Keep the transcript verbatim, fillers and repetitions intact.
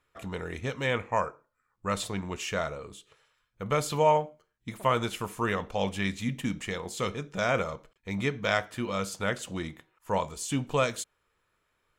documentary, Hitman Hart, Wrestling with Shadows. And best of all, you can find this for free on Paul J's YouTube channel, so hit that up and get back to us next week for all the suplex,